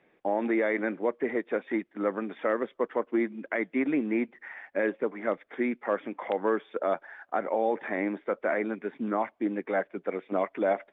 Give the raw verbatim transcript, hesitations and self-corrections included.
on the island what the H S E is delivering the service, but what we ideally need is that we have three-person covers uh, at all times, that the island is not being neglected, that it's not left